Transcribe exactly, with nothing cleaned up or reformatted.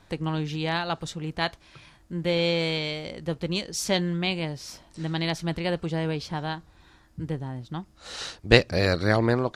tecnologia la possibilitat d'obtenir cent megues de manera simètrica de pujada i baixada de dades, no? Bé, eh, realment el